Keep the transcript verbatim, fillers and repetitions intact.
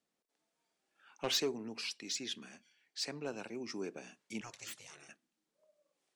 El seu gnosticisme sembla d'arrel jueva i no cristiana.